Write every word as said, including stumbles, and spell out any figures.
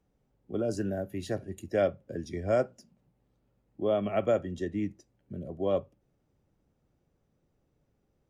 ولا زلنا في شرح كتاب الجهاد، ومع باب جديد من أبواب